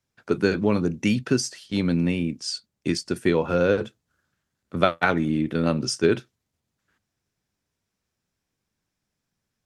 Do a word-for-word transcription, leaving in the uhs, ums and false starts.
But the one of the deepest human needs is to feel heard, valued, and understood.